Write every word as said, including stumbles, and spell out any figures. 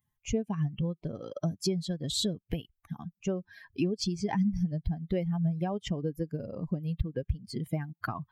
缺乏很多的呃建设的设备，好，就尤其是安藤的团队，他们要求的这个混凝土的品质非常高，